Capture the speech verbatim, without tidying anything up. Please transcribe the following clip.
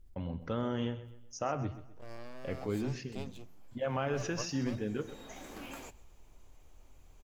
uma montanha, sabe? É Ah, coisa sim, assim. entendi. E é mais acessível, entendeu?